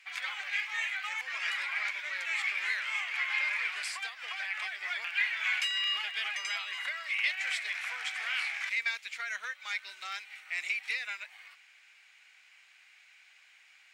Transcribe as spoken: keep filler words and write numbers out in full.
moment, I think, probably of his career. Definitely just stumbled back into the run with a bit of a rally. Very interesting first round. Came out to try to hurt Michael Nunn, and he did on